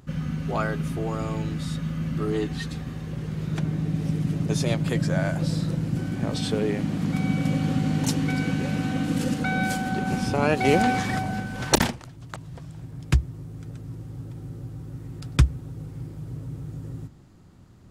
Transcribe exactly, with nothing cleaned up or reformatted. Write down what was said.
Wired four ohms, bridged. This amp kicks ass. I'll show you. Get inside here.